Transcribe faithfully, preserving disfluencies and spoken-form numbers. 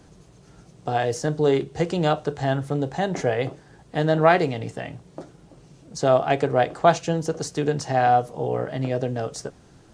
by simply picking up the pen from the pen tray and then writing anything. So I could write questions that the students have or any other notes that